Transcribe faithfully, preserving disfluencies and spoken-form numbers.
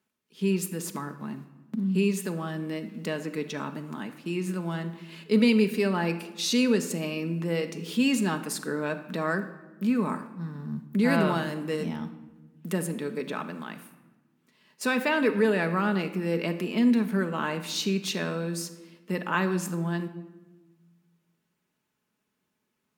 he's the smart one. Mm-hmm. He's the one that does a good job in life. He's the one. It made me feel like she was saying that he's not the screw up, Dart. You are. Mm. You're oh, the one that yeah. doesn't do a good job in life. So I found it really ironic that at the end of her life, she chose that I was the one